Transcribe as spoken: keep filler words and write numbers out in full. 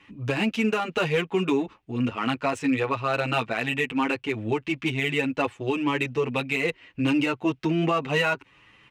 ಬ್ಯಾಂಕಿಂದ ಅಂತ ಹೇಳ್ಕೊಂಡು ಒಂದ್ ಹಣಕಾಸಿನ ವ್ಯವಹಾರನ ವ್ಯಾಲಿಡೇಟ್ ಮಾಡಕ್ಕೆ ಒ ಟಿ ಪಿ ಹೇಳಿ ಅಂತ ಫೋನ್ ಮಾಡಿದ್ದೋರ್ ಬಗ್ಗೆ ನಂಗ್ಯಾಕೋ ತುಂಬಾ ಭಯ ಆಗ್